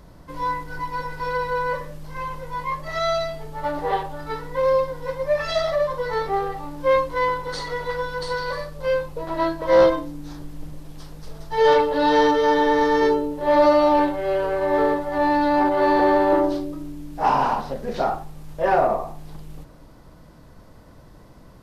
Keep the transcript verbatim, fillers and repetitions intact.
Ah, c'est plus ça. Et alors?